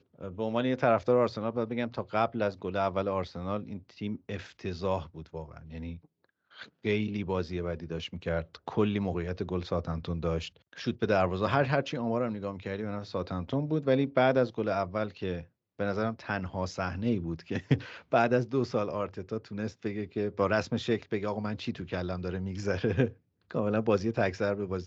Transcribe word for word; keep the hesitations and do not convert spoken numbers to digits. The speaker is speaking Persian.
به عنوان یه طرفدار آرسنال باید بگم تا قبل از گل اول آرسنال این تیم افتضاح بود واقعا، یعنی خیلی بازی بدی داشت میکرد، کلی موقعیت گل ساوثهمپتون داشت، شوت به دروازه، هر هر چی آمارم نگاه می‌کردی به نفع ساوثهمپتون بود. ولی بعد از گل اول که به نظرم تنها صحنه‌ای بود که بعد از دو سال آرتتا تونست بگه که با رسم شکل بگه آقا من چی تو کلم داره میگذره، کاملا بازی تکسر به بازی